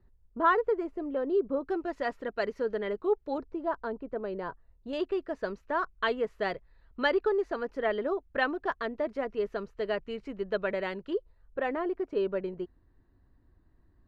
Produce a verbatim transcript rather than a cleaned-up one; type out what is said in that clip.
భారతదేశంలోని భూకంప శాస్త్ర పరిశోధనలకు పూర్తిగా అంకితమైన ఏకైక సంస్థ ఐఎస్ఆర్, మరికొన్ని సంవత్సరాలలో ప్రముఖ అంతర్జాతీయ సంస్థగా తీర్చిదిద్దబడడానికి ప్రణాళిక చేయబడింది.